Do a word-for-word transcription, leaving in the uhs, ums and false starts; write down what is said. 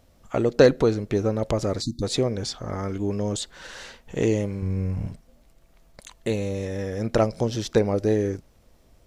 al hotel, pues empiezan a pasar situaciones. Algunos em, eh, entran con sus temas de